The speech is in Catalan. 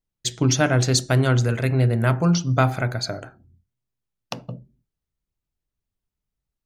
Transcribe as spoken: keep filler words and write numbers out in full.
Expulsar als espanyols del regne de Nàpols va fracassar.